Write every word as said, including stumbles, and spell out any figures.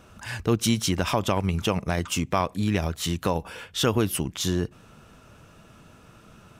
都积极的号召民众来举报医疗机构、社会组织。